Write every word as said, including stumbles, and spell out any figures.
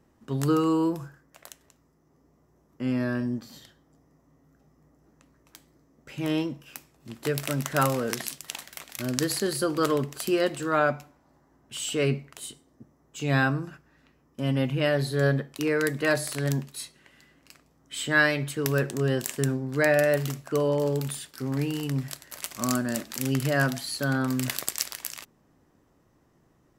blue and pink, different colors. Now this is a little teardrop shaped gem, and it has an iridescent shine to it with the red, gold, green on it. We have some